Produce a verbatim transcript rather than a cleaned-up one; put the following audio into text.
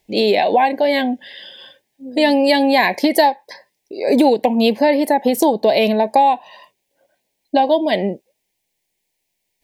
ดีอ่ะว่านก็ยังยังยังอยากที่จะอยู่ตรงนี้เพื่อที่จะพิสูจน์ตัวเองแล้วก็แล้วก็เหมือน